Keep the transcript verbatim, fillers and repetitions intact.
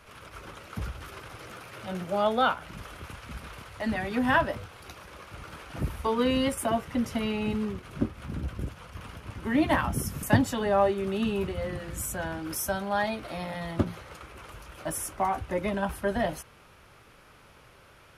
And voila. And there you have it. A fully self-contained greenhouse. Essentially all you need is some sunlight and a spot big enough for this.